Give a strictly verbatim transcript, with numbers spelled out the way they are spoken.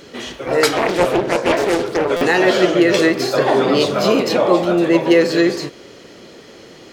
Bardzo sympatyczny, w którą należy wierzyć, szczególnie dzieci powinny wierzyć.